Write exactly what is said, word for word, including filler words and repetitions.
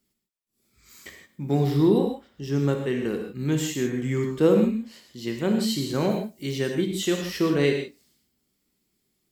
Bonjour, je m'appelle Monsieur Liu Tom, j'ai vingt-six ans et j'habite sur Cholet.